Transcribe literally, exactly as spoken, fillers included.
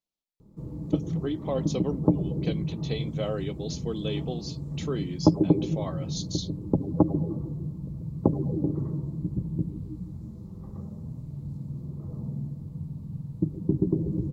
The three parts of a rule can contain variables for labels, trees, and forests.